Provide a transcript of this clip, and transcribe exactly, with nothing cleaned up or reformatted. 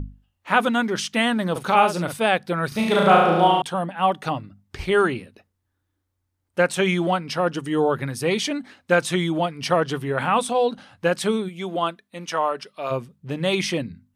have an understanding of cause and effect, and are thinking about the long-term outcome, period. That's who you want in charge of your organization. That's who you want in charge of your household. That's who you want in charge of the nation.